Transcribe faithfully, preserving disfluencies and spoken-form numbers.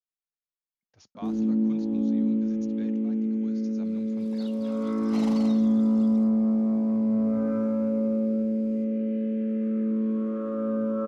Das Basler Kunstmuseum besitzt weltweit die größte Sammlung von Werken.